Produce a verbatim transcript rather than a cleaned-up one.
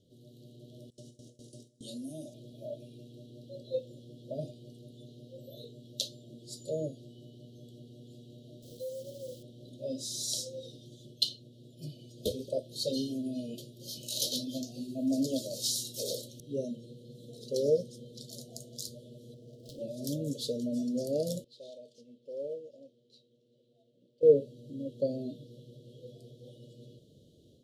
Yan na. Ah. Store. Guys. Pakita ko sa inyo ang naman niya guys. Yan. Ito. Yan. Basta manual. Sara tintor. At ito. Ano pang